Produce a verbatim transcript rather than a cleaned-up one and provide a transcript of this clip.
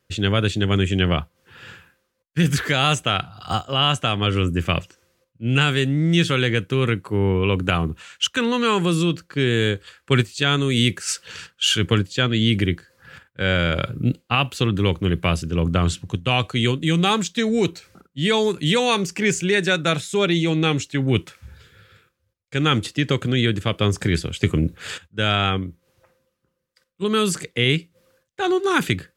cineva, dar cineva nu cineva. Pentru că asta, la asta am ajuns de fapt. N-avea nici o legătură cu lockdown-ul. Și când lumea a văzut că politicianul X și politicianul Y uh, absolut deloc nu le pasă de lockdown, și spun că dacă eu, eu n-am știut, eu, eu am scris legea, dar sorry, eu n-am știut. Că n-am citit-o, că nu eu de fapt am scris-o. Știi cum? Dar lumea a zis că, ei, dar nu nafig.